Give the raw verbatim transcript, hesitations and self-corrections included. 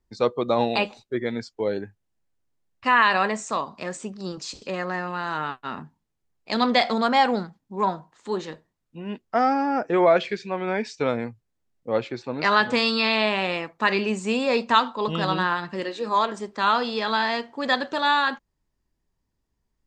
Só pra eu dar um É que, pequeno spoiler. cara, olha só, é o seguinte, ela é uma. É o nome, de... o nome é Rum, Ron, fuja. Hum, ah, eu acho que esse nome não é estranho. Eu acho que esse nome é Ela estranho. tem é, paralisia e tal, que colocou ela Uhum. na, na cadeira de rodas e tal, e ela é cuidada pela